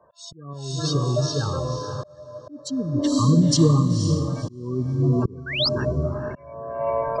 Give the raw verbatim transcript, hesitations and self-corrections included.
萧萧下，尽长江浑涌来。